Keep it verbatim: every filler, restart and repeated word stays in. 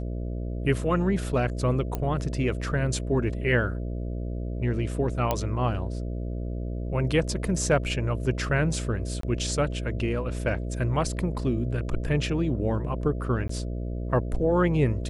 If one reflects on the quantity of transported air, nearly four thousand miles, one gets a conception of the transference which such a gale effects and must conclude that potentially warm upper currents are pouring into